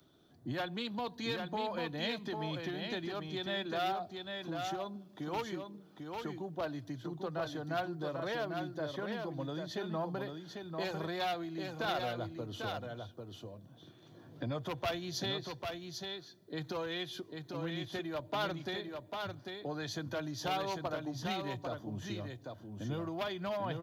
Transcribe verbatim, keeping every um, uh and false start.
Y al mismo tiempo, mismo en tiempo, este Ministerio en Interior este tiene, la tiene la función que hoy, que hoy se ocupa el Instituto Nacional, Instituto de, Nacional Rehabilitación, de Rehabilitación, y como lo dice el nombre, dice el nombre es, rehabilitar es rehabilitar a las personas. A las personas. En otros países, en otros países esto es esto un, ministerio es aparte, un ministerio aparte o descentralizado, o descentralizado para cumplir esta, para cumplir esta función. En Uruguay no. En